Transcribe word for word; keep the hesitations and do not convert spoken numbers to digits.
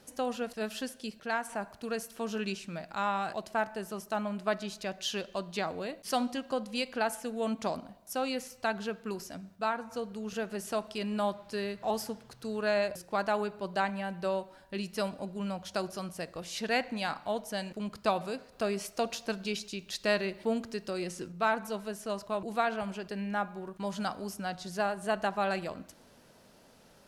To, że we wszystkich klasach, które stworzyliśmy, a otwarte zostaną dwadzieścia trzy oddziały, są tylko dwie klasy łączone, co jest także plusem. Bardzo duże, wysokie noty osób, które składały podania do liceum ogólnokształcącego. Średnia ocen punktowych to jest sto czterdzieści cztery punkty, to jest bardzo wysoko. Uważam, że ten nabór można uznać za zadowalający.